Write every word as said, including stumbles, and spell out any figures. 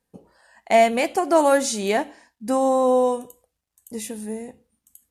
é, metodologia do... Deixa eu ver...